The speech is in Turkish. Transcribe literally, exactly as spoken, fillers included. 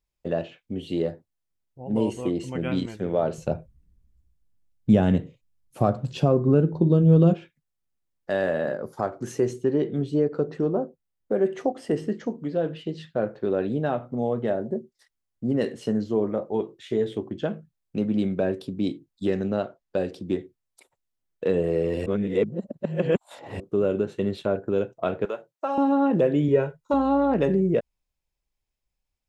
müziğe. Vallahi o da Neyse aklıma ismi, bir gelmedi ismi ya. varsa. Yani farklı çalgıları kullanıyorlar. Ee, farklı sesleri müziğe katıyorlar. Böyle çok sesli, çok güzel bir şey çıkartıyorlar. Yine aklıma o geldi. Yine seni zorla o şeye sokacağım. Ne bileyim, belki bir yanına, belki bir eee noktalarda senin şarkıları arkada ha laliya ha laliya